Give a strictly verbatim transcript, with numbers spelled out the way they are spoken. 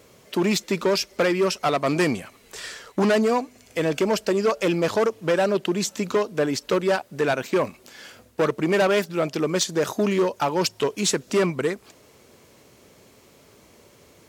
turísticos previos a la pandemia. Un año en el que hemos tenido el mejor verano turístico de la historia de la región. Por primera vez durante los meses de julio, agosto y septiembre,